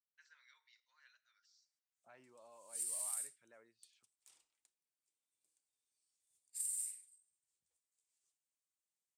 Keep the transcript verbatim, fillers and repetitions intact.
لازم اجاوب اه يا لا بس. ايوه اه ايوه اه عارفها اللعبه دي. شوف